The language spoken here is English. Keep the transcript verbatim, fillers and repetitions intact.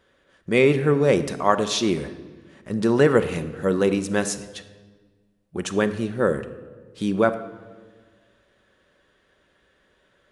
made her way to Ardashir, and delivered him her lady's message, which when he heard, he wept.